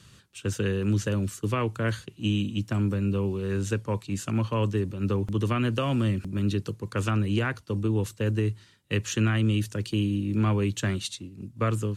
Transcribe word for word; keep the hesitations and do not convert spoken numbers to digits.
przez muzeum w Suwałkach i, i tam będą z epoki samochody, będą budowane domy, będzie to pokazane, jak to było wtedy, przynajmniej w takiej małej części. Bardzo